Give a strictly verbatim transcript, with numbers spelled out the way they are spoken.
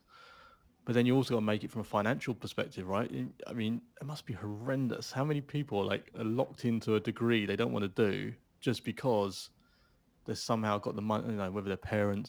But then you also gotta make it from a financial perspective, right? In I mean, it must be horrendous. How many people, like, are locked into a degree they don't wanna do just because they somehow got the money, you know, whether their parents